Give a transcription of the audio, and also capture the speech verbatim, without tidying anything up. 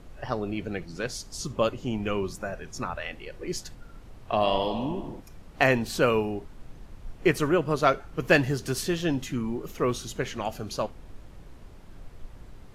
Helen even exists, but he knows that it's not Andy, at least. Um, and so it's a real puzzle. But then his decision to throw suspicion off himself